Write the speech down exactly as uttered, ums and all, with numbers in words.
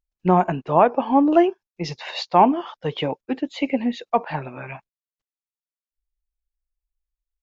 Nei in deibehanneling is it ferstannich dat jo út it sikehús ophelle wurde.